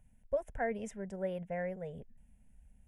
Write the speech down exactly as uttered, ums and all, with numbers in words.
Both parties were delayed very late.